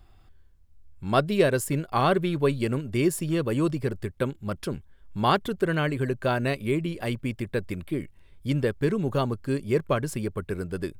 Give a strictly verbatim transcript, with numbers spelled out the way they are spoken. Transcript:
மத்திய அரசின் ஆர்விஒய் எனும் தேசிய வயோதிகர் திட்டம் மற்றும் மாற்றுத் திறனாளிகளுக்கான ஏடிஐபி திட்டத்தின் கீழ் இந்த பெருமுகாமுக்கு ஏற்பாடு செய்யப்பட்டிருந்தது.